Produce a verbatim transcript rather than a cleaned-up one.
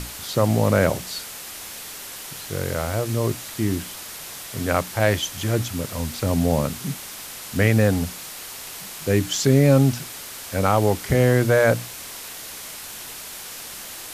someone else. You say, I have no excuse when I pass judgment on someone, meaning they've sinned, and I will carry that